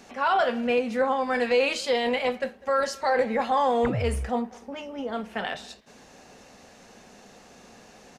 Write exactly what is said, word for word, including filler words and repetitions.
Call it a major home renovation if the first part of your home is completely unfinished.